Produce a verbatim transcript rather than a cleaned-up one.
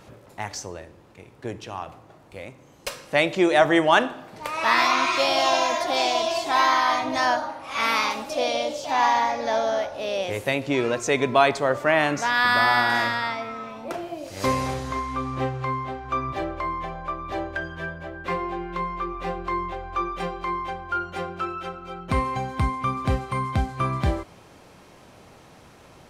Excellent. Okay, good job. Okay. Thank you, everyone. Thank you, Teacher No and Teacher Louis. Okay, thank you. Let's say goodbye to our friends. Bye. Bye.